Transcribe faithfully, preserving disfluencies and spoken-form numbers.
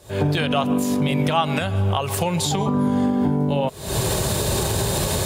døde at min granne, Alfonso, og